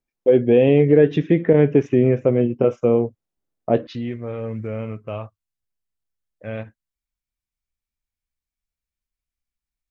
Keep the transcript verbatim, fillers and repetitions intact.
Foi bem gratificante, assim, essa meditação ativa, andando e tal. É,